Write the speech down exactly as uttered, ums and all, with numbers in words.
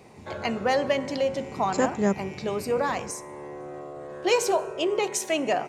and well-ventilated corner and close your eyes. Place your index finger